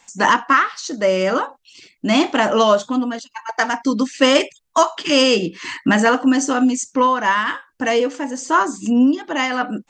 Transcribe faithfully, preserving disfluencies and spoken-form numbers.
a parte dela, né? Pra, lógico, quando já estava tudo feito, ok. Mas ela começou a me explorar para eu fazer sozinha, para ela